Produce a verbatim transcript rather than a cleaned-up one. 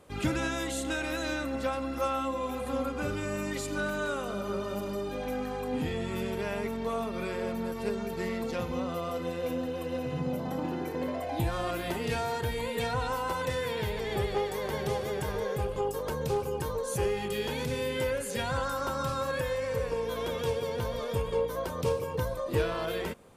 Gülüşlerim canqa huzur verişler, yürek bağrımı tildi cemali. Yari yari yari, sevgiliyiz yari. Yari